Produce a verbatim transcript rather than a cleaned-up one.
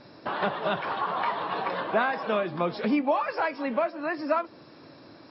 That's not his mugshot. He was actually busted. This is up.